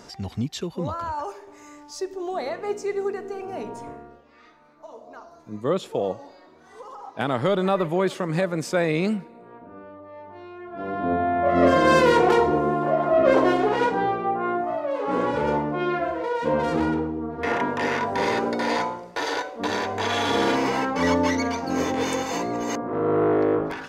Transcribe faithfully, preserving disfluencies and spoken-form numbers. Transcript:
Het is nog niet zo gemakkelijk. Wauw, supermooi hè? Weten jullie hoe dat ding heet? Oh, nou. In verse four. And I heard another voice from heaven saying,